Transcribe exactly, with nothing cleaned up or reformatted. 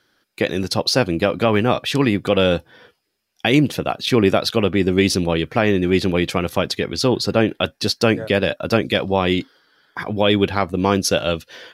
getting in the top seven, go, going up. Surely you've got to aim for that. Surely that's got to be the reason why you're playing and the reason why you're trying to fight to get results. I don't, I just don't yeah. get it. I don't get why, why you would have the mindset of,